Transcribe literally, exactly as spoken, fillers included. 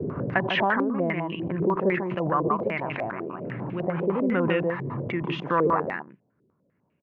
A charming man infiltrates the wealthy Tanner family with a hidden motive to destroy them.